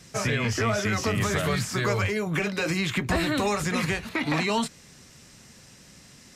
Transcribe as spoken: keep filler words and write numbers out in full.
Sim, sim, eu, sim, eu, sim, quando sim, vejo isso, quando, eu, grande disco e produtores e não sei o quê. Leon